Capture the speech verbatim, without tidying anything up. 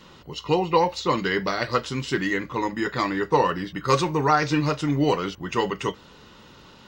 was closed off Sunday by Hudson City and Columbia County authorities because of the rising Hudson waters which overtook